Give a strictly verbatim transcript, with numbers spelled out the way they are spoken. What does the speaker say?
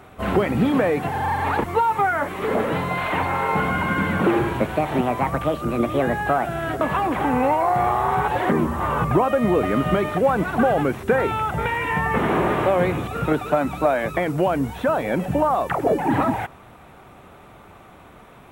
when he makes... Blubber! This definitely has applications in the field of sports. Robin Williams makes one small mistake. Sorry, first time flyer. And one giant flub.